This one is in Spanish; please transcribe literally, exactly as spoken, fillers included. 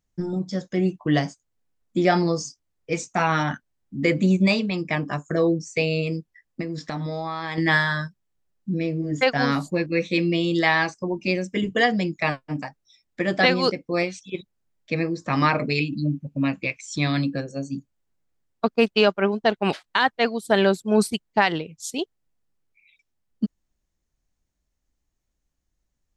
muchas películas. Digamos, está de Disney, me encanta Frozen, me gusta Moana, me ¿Te gusta gus- Juego de Gemelas, como que esas películas me encantan. Pero te también gu- te puedo decir que me gusta Marvel y un poco más de acción y cosas así. ok, te iba a preguntar como, ah, ¿te gustan los musicales? ¿Sí?